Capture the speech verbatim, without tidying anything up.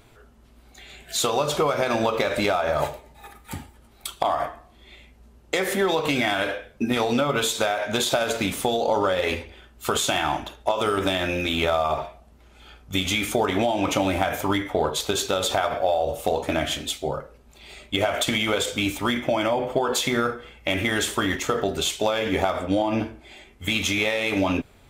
So let's go ahead and look at the I O. All right. If you're looking at it, you'll notice that this has the full array for sound, other than the uh, the G forty-one, which only had three ports. This does have all full connections for it. You have two U S B three point oh ports here, and here's for your triple display. You have one V G A, one